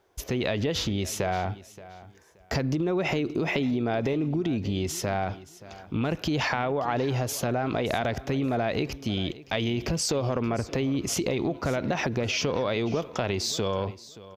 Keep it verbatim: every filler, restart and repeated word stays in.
stay ajashiisa kadibna waxay waxay yimaadeen gurigiisa markii Xaawo calayha salaam ay aragtay malaa'igtii ayay ka soo hormartay si ay u kala dhax gasho oo ay uga qariso